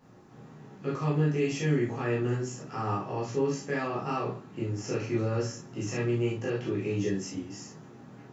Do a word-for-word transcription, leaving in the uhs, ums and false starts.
Accommodation requirements are also spelled out in circulars disseminated to agencies